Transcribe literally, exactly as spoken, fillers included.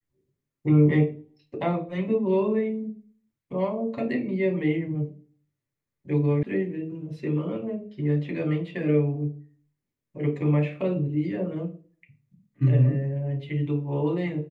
Sim, é- além do vôlei, só academia mesmo. Eu gosto três vezes na semana, que antigamente era o, era o que eu mais fazia, né? Uhum. É, antes do vôlei.